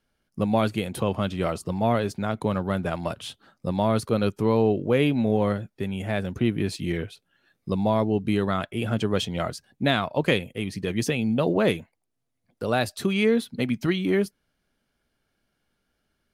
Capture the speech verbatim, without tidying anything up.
Lamar's getting twelve hundred yards. Lamar is not going to run that much. Lamar is going to throw way more than he has in previous years. Lamar will be around eight hundred rushing yards. Now, okay, A B C W, you're saying no way. The last two years, maybe three years,